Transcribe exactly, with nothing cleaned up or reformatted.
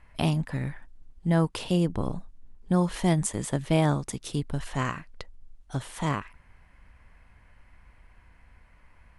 anchor, no cable, no fences avail to keep a fact a fact.